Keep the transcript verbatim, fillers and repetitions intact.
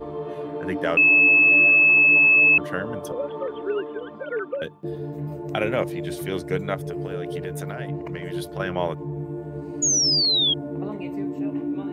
I think that would term until. But I don't know if he just feels good enough to play like he did tonight. Maybe just play him all.